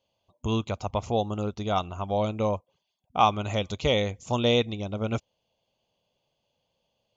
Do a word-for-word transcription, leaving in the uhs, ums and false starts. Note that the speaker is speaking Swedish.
brukar tappa formen lite grann. Han var ändå ja, men helt okej okay från ledningen. Det var